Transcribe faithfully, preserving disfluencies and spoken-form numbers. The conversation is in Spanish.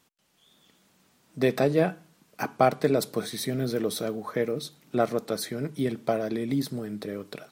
Detalla aparte las posiciones de los agujeros, la rotación y el paralelismo, entre otras.